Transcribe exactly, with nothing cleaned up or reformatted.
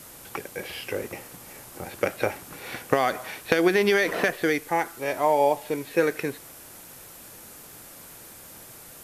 Get this straight. That's better. Right, so within your accessory pack there are some silicone